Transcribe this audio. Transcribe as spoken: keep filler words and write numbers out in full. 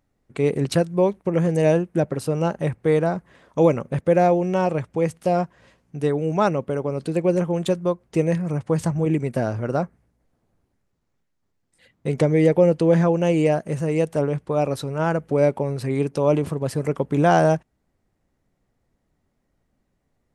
Que el chatbot, por lo general, la persona espera, o bueno, espera una respuesta de un humano, pero cuando tú te encuentras con un chatbot, tienes respuestas muy limitadas, ¿verdad? En cambio, ya cuando tú ves a una I A, esa I A tal vez pueda razonar, pueda conseguir toda la información recopilada.